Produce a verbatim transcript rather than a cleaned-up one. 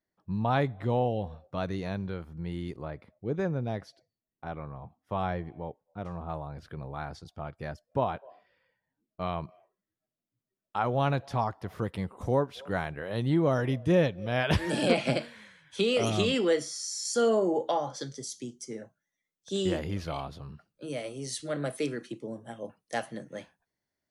My goal by the end of me, like within the next, I don't know, five, well, I don't know how long it's going to last, this podcast, but um, I want to talk to freaking Corpse Grinder, and you already did, man. yeah. He um, he was so awesome to speak to. He Yeah, he's awesome. Yeah, he's one of my favorite people in metal, definitely.